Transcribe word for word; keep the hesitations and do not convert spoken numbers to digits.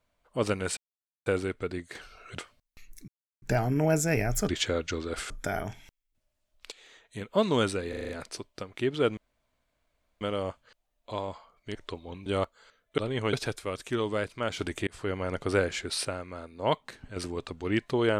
A zeneszerző pedig... Te annó ezzel játszott? Richard Joseph. Tál. Én annó ezzel játszottam, képzeld, mert a, a még tudom mondja, hogy ötvenhat kilobájt második évfolyamának az első számának, ez volt a borítóján,